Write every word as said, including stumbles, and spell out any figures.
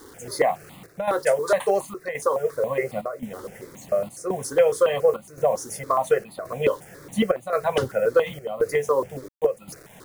之下，那假如再多次配送，有可能会影响到疫苗的品质。呃，十五、十六岁或者是这种十七八岁的小朋友，基本上他们可能对疫苗的接受度或者是